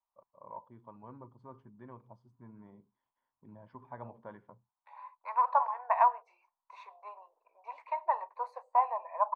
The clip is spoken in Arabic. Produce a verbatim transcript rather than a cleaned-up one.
رقيقة. المهم القصيدة تشدني وتحسسني إن إني هشوف حاجة مختلفة. دي نقطة مهمة قوي، دي تشدني، دي الكلمة اللي بتوصف فعلا العلاقة